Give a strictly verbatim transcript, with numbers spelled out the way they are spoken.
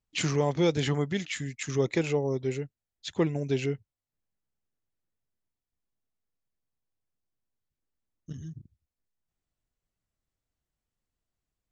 Tu joues un peu à des jeux mobiles, tu, tu joues à quel genre euh, de jeu? C'est quoi le nom des jeux? Mhm.